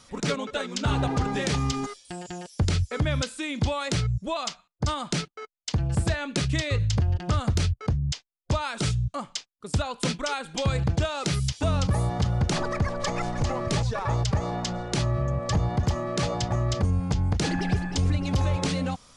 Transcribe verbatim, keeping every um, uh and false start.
porque eu não tenho nada a perder. É mesmo assim, boy. What? Uh. Sam the Kid. Uh. Baixo. Uh. Casal de sombras, boy. Dubs. Dubs.